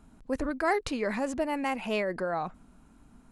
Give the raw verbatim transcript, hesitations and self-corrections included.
With regard to your husband and that hair girl,